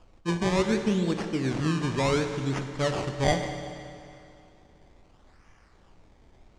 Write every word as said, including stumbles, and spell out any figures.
Before everything which the review desires to be suppressed upon,